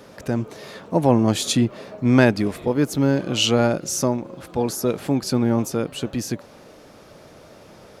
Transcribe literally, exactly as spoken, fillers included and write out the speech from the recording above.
aktem o wolności mediów. Powiedzmy, że są w Polsce funkcjonujące przepisy,